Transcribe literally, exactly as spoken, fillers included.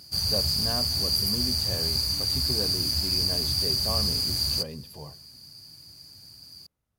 That's not what the military, particularly the United States Army, is trained for.